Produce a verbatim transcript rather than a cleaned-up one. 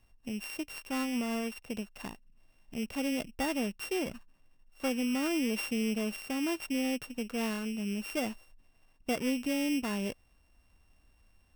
and six strong molars to the cut, and cutting it better, too, for the mowing machine goes so much nearer to the ground than the sieve, that we gain by it